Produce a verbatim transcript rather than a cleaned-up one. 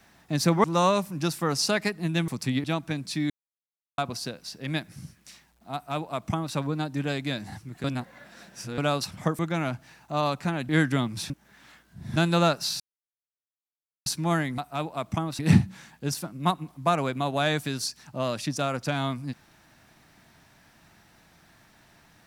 And so we're love just for a second, and then to you jump into what the Bible says. Amen. I, I, I promise I will not do that again. Because not, so, but I was hurt. We're going to uh, kind of eardrums. Nonetheless, this morning, I, I promise you, it's, my, by the way, my wife is, uh, she's out of town.